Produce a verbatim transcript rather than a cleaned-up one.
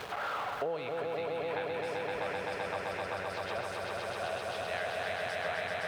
Or you could think we have this just a generic name, right?